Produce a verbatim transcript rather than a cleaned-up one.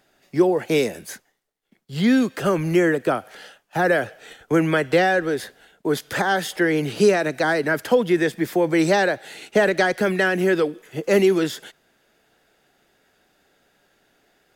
your hands. You come near to God. Had a when my dad was was pastoring, he had a guy, and I've told you this before, but he had a he had a guy come down here, that, and he was